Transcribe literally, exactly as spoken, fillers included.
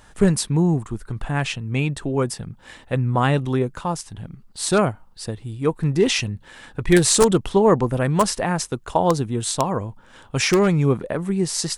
Prince, moved with compassion, made towards him, and mildly accosted him. "Sir," said he, "your condition appears so deplorable that I must ask the cause of your sorrow, assuring you of every assistance